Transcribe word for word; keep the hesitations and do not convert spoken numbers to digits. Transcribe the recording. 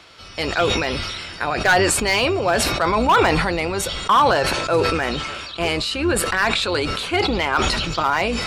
in Oatman. How it got its name was from a woman. Her name was Olive Oatman, and she was actually kidnapped by